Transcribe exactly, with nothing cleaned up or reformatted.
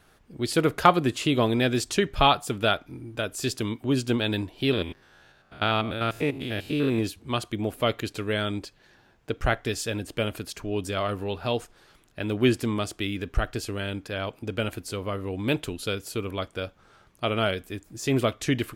We sort of covered the Qigong, and now there's two parts of that that system, wisdom and then healing. Um, and I think you know, healing is must be more focused around the practice and its benefits towards our overall health, and the wisdom must be the practice around our the benefits of overall mental. So it's sort of like the, I don't know, it, it seems like two different